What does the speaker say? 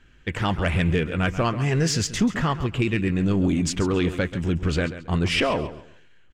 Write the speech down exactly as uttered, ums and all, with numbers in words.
to comprehend it. And I thought, man, this is too complicated and in the weeds to really effectively present on the show.